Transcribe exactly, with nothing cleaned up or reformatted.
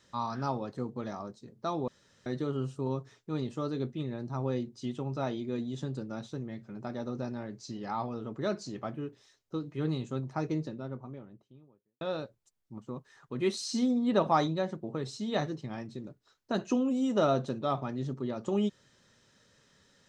啊，那我就不了解。但我也就是说，因为你说这个病人他会集中在一个医生诊断室里面，可能大家都在那儿挤啊，或者说不叫挤吧，就是都，比如你说他给你诊断这旁边有人听，我觉得怎么说？我觉得西医的话应该是不会，西医还是挺安静的，但中医的诊断环境是不一样，中医